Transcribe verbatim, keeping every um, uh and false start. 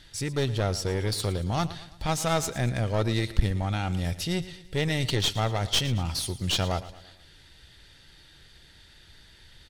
زیب جزایر سلیمان پس از انعقاد یک پیمان امنیتی بین این کشور و چین محسوب می شود.